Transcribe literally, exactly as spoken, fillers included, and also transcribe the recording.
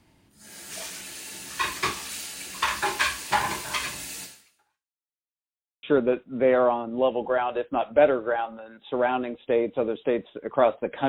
Sure that they are on level ground, if not better ground, than surrounding states, other states across the country.